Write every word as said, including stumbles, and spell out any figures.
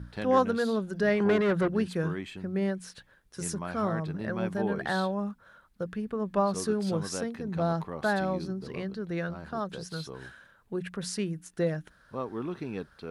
Toward the middle of the day, many of the weaker commenced to succumb, and, and within voice. an hour, the people of Barsoom so were sinking by thousands you, into the unconsciousness so. which precedes death. Well, we're looking at... Uh,